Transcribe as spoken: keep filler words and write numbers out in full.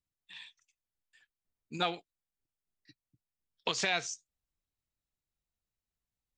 No, o sea,